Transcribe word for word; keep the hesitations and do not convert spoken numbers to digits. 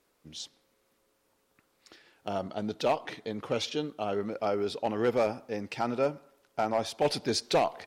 Um, and the duck in question, I, rem- I was on a river in Canada, and I spotted this duck